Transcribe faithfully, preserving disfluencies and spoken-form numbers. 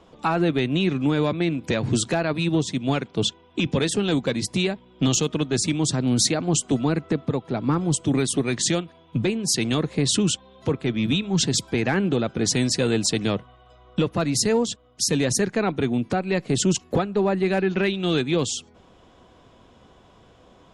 ha de venir nuevamente a juzgar a vivos y muertos. Y por eso en la Eucaristía nosotros decimos, anunciamos tu muerte, proclamamos tu resurrección. Ven, Señor Jesús, porque vivimos esperando la presencia del Señor. Los fariseos se le acercan a preguntarle a Jesús, ¿cuándo va a llegar el reino de Dios?